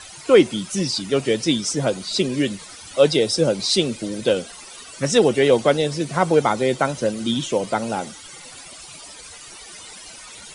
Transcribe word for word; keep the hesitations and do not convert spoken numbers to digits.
对比自己，就觉得自己是很幸运，而且是很幸福的。可是我觉得有关键是他不会把这些当成理所当然。